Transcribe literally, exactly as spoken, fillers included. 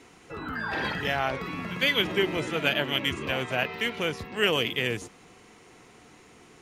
Yeah, the thing with Duplis that everyone needs to know is that Duplis really is